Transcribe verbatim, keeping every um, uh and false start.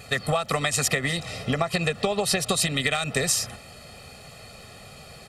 de cuatro meses que vi, la imagen de todos estos inmigrantes